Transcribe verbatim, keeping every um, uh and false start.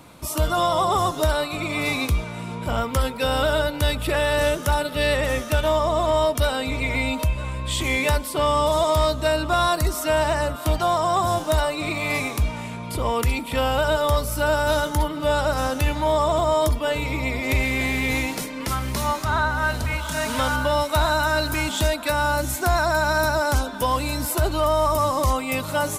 صدابایی همگن که غرق گرابایی شیعت تو دل بری سر فدابایی تاریک آسمون بنی مقبایی من با قلبی شکسته با این صدای خسته